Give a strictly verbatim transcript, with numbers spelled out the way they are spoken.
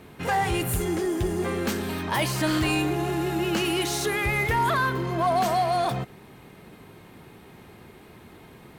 辈子爱上你是让我